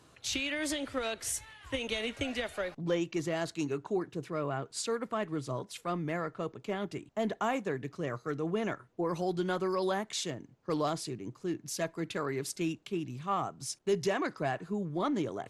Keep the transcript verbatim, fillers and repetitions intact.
Cheaters and crooks think anything different. Lake is asking a court to throw out certified results from Maricopa County and either declare her the winner or hold another election. Her lawsuit includes Secretary of State Katie Hobbs, the Democrat who won the election.